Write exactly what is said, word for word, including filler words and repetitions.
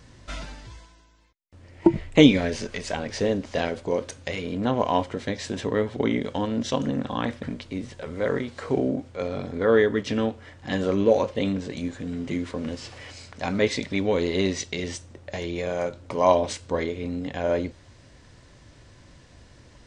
Hey you guys, it's Alex here, and today I've got another After Effects tutorial for you on something I think is very cool, uh, very original, and there's a lot of things that you can do from this. And basically what it is, is a uh, glass breaking. Uh, you